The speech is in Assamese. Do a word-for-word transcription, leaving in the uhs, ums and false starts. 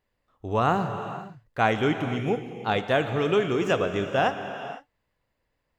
ৱাহ! কাইলৈ তুমি মোক আইতাৰ ঘৰলৈ লৈ যাবা, দেউতা?